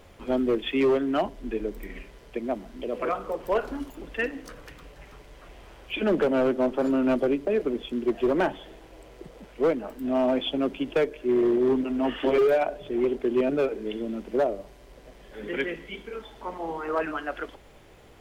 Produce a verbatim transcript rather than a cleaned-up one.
dando el sí o el no de lo que tengamos. ¿Se van conformes ustedes? Yo nunca me voy conforme en una paritaria porque siempre quiero más. Bueno, no, eso no quita que uno no pueda seguir peleando desde algún otro lado. Desde Cipros, ¿cómo evalúan la propuesta?